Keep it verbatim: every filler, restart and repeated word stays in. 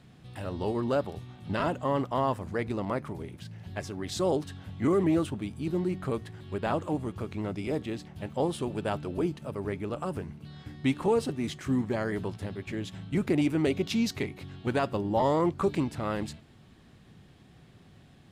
at a lower level, not on-off of regular microwaves. As a result, your meals will be evenly cooked without overcooking on the edges and also without the weight of a regular oven. Because of these true variable temperatures, you can even make a cheesecake without the long cooking times